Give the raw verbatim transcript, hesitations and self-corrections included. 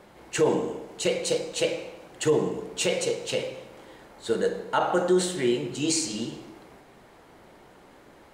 chom, check, check, check, chom, check, check, check. So the upper two string G C